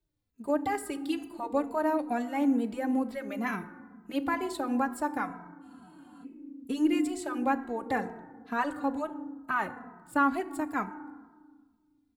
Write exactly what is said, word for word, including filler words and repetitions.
ᱜᱚᱴᱟ ᱥᱤᱠᱤᱢ ᱠᱷᱚᱵᱚᱨ ᱠᱚᱨᱟᱣ ᱚᱱᱞᱟᱭᱤᱱ ᱢᱤᱰᱤᱭᱟ ᱢᱩᱫᱽᱨᱮ ᱢᱮᱱᱟᱜᱼᱟ ᱱᱮᱯᱟᱞᱤ ᱥᱚᱝᱵᱟᱫ ᱥᱟᱠᱟᱢ, ᱤᱝᱨᱮᱡᱤ ᱥᱚᱝᱵᱟᱫ ᱯᱳᱨᱴᱟᱞ ᱦᱟᱞ ᱠᱷᱚᱵᱚᱨ ᱟᱨ ᱥᱟᱣᱦᱮᱫ ᱥᱟᱠᱟᱢ ᱾